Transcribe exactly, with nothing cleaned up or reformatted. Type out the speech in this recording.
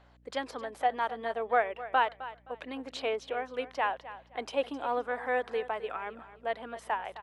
The gentleman said not another word, but, opening the chaise door, leaped out, and taking Oliver hurriedly by the arm, led him aside.